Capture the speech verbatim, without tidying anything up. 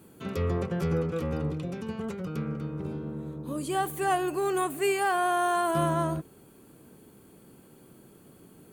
Hoy hace algunos días